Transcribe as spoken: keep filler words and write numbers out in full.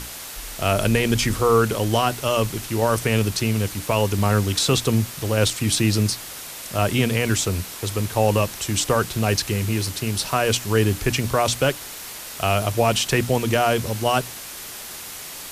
Uh, a name that you've heard a lot of if you are a fan of the team and if you followed the minor league system the last few seasons. Uh, Ian Anderson has been called up to start tonight's game. He is the team's highest-rated pitching prospect. Uh, I've watched tape on the guy a lot.